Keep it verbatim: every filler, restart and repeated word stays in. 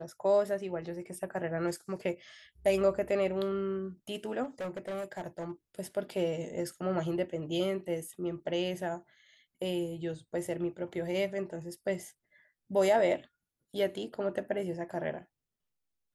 las cosas. Igual yo sé que esta carrera no es como que tengo que tener un título, tengo que tener cartón, pues porque es como más independiente, es mi empresa, eh, yo pues ser mi propio jefe, entonces pues voy a ver. ¿Y a ti cómo te pareció esa carrera?